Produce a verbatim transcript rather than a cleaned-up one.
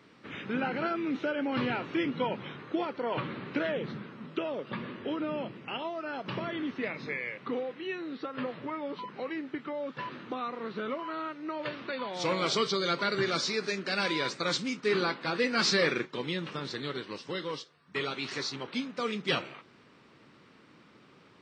La gran ceremonia. cinco, cuatro, tres, dos, uno. Ahora va a iniciarse. Comienzan los Juegos Olímpicos Barcelona noventa y dos. Son las ocho de la tarde y las siete en Canarias. Transmite la cadena SER. Comienzan, señores, los Juegos de la vigésimo quinta Olimpiada.